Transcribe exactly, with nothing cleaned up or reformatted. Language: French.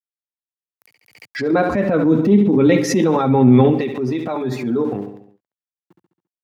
Je m'apprête à voter pour l'excellent amendement déposé par Monsieur Laurent.